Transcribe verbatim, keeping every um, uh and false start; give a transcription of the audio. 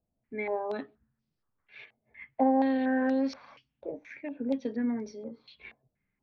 Mais heu, ouais. Heu, qu'est-ce que je voulais te demander?